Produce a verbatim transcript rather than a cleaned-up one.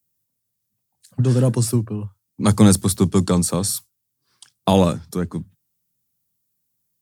Kdo teda postoupil? Nakonec postoupil Kansas, ale to jako